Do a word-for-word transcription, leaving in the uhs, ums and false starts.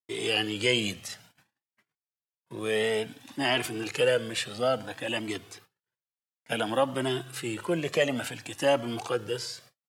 يعني جيد، ونعرف ان الكلام مش هزار، ده كلام جد، كلام ربنا في كل كلمة في الكتاب المقدس